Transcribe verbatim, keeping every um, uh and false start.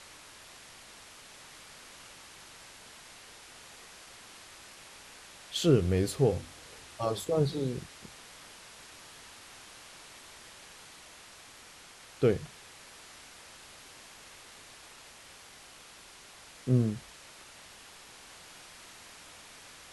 是没错，呃，算是对，嗯。